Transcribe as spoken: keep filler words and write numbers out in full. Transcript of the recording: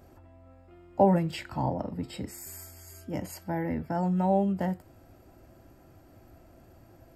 orange color, which is, yes, very well known that